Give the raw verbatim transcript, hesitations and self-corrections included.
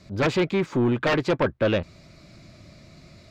जशें की फूल काडचें पडटलें.